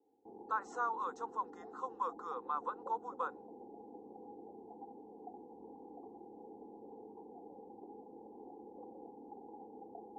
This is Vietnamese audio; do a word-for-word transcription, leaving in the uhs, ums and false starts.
Tại sao ở trong phòng kín không mở cửa mà vẫn có bụi bẩn?